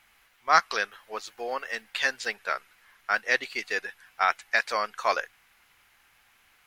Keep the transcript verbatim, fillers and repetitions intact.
Macklin was born in Kensington and educated at Eton College.